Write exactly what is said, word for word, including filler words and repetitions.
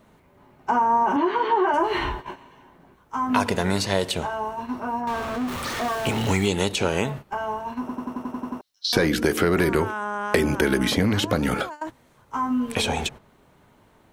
Ah, que también se ha hecho. Y muy bien hecho, ¿eh? seis de febrero, en Televisión Española. Eso es.